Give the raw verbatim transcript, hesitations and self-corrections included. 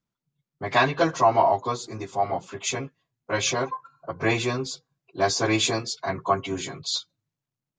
Mechanical trauma occurs in the form of friction, pressure, abrasions, lacerations, and contusions.